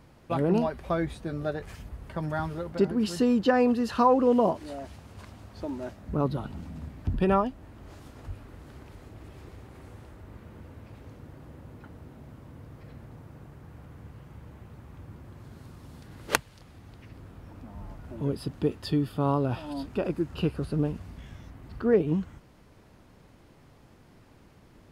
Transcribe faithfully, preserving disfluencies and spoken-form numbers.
black really? and white post and let it come round a little bit. Did hopefully. we see James's hold or not? Yeah, some there. Well done. Pin eye. Oh, it's a bit too far left. Oh. Get a good kick or something. It's green.